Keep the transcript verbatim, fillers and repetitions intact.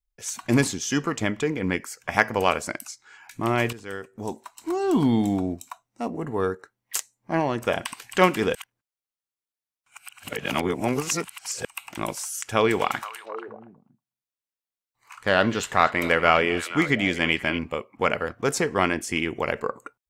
And this is super tempting and makes a heck of a lot of sense. My dessert, well, ooh, that would work. I don't like that. Don't do that. Wait, I know what was it? And I'll tell you why. Okay, I'm just copying their values. We could use anything, but whatever. Let's hit run and see what I broke.